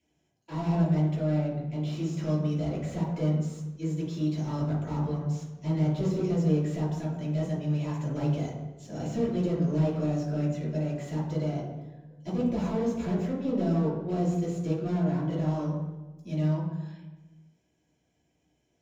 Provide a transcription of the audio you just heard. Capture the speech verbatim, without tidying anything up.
I have a mentor, and, and she's told me that acceptance is the key to all of our problems, and that just because we accept something doesn't mean we have to like it. So I certainly didn't like what I was going through, but I accepted it. I think the hardest part for me, though, was the stigma around it all, you know?